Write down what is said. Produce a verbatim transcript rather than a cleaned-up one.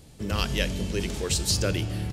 Not yet completed course of study.